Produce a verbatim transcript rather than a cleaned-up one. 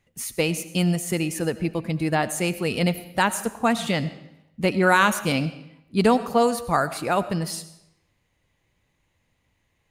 space in the city so that people can do that safely. And if that's the question that you're asking, you don't close parks, you open the